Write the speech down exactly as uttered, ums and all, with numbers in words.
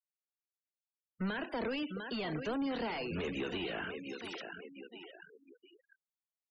Marta Ruiz Marta y Antonio Ray. Mediodía, mediodía, mediodía.